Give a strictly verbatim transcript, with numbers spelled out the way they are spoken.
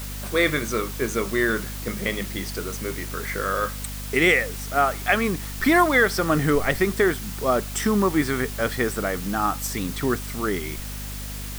Wave is a is a weird companion piece to this movie for sure. It is. Uh, I mean, Peter Weir is someone who I think there's uh, two movies of, of his that I have not seen, two or three.